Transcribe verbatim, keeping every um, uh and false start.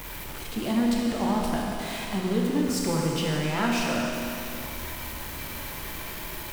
He entertained often and lived next door to Jerry Asher.